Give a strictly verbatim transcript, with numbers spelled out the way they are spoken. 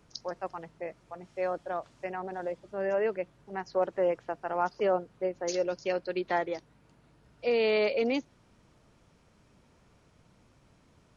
puesto con este con este otro fenómeno, el discurso de odio, que es una suerte de exacerbación de esa ideología autoritaria. Eh, en ese